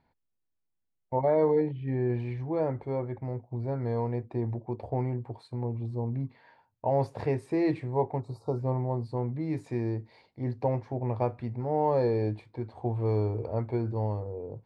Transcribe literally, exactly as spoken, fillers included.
Ouais, ouais, j'ai j'ai joué un peu avec mon cousin, mais on était beaucoup trop nuls pour ce mode de zombie. On stressait, tu vois, quand tu stresses dans le monde zombie, c'est, il t'entourne rapidement et tu te trouves euh, un peu dans, euh,